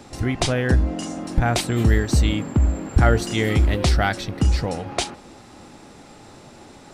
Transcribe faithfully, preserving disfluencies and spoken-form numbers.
three player, pass-through rear seat, power steering, and traction control.